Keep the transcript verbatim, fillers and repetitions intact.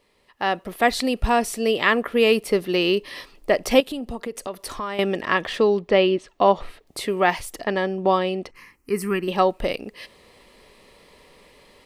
uh, professionally, personally, and creatively, that taking pockets of time and actual days off to rest and unwind is really helping.